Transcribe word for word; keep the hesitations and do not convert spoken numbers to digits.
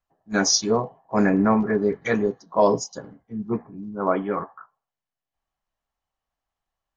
Nació con el nombre de Elliot Goldstein en Brooklyn, Nueva York.